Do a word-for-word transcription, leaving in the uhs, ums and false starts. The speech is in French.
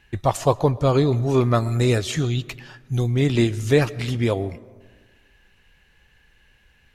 Il est parfois comparé au mouvement né à Zurich nommé les Verts libéraux.